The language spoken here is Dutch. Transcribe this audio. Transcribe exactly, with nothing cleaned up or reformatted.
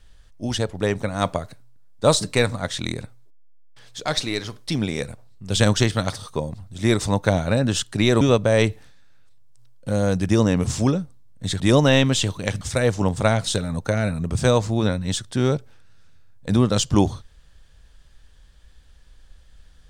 hoe ze het probleem kan aanpakken. Dat is de kern van actieleren. Dus actieleren is ook teamleren. Daar zijn we ook steeds meer achter gekomen. Dus leren van elkaar. Hè? Dus creëren waarbij uh, de deelnemers voelen. En zich deelnemers zich ook echt vrij voelen om vragen te stellen aan elkaar. En aan de bevelvoerder en aan de instructeur. En doen het als ploeg.